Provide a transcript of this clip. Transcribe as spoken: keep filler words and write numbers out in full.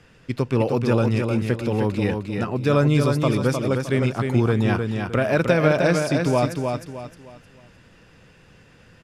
Vytopilo oddelenie infektológie. Na oddelení zostali bez elektriny a kúrenia. Pre er té vé es situácia